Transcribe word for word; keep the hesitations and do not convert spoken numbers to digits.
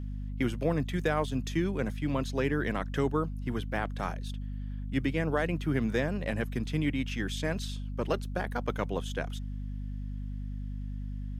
He was born in two thousand two, and a few months later, in October, he was baptized. You began writing to him then and have continued each year since, but let's back up a couple of steps.